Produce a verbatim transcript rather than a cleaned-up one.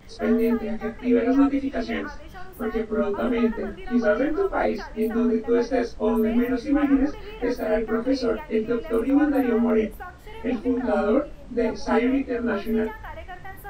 pendiente a que active las notificaciones, porque prontamente, quizás en tu país, en donde tú estés o de menos imagines, estará el profesor, el doctor Iván Darío Moreno, el fundador de Zion International,